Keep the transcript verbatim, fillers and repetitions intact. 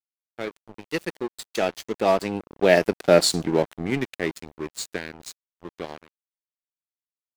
So it can be difficult to judge regarding where the person you are communicating with stands regarding